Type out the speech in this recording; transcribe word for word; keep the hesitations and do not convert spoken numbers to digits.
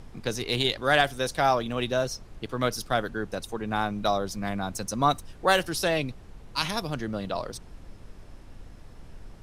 because he, he right after this, Kyle, you know what he does? He promotes his private group. That's forty-nine dollars and ninety-nine cents a month. Right after saying, I have one hundred million dollars.